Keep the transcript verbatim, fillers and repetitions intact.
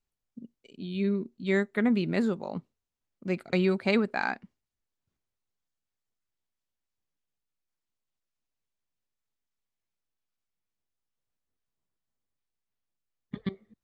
you you're gonna be miserable. Like, are you okay with that?